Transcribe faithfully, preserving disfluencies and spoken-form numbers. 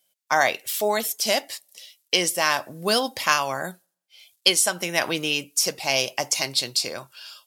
All right. Fourth tip is that willpower is something that we need to pay attention to.